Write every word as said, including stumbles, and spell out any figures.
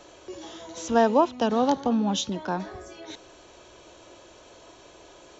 своего второго помощника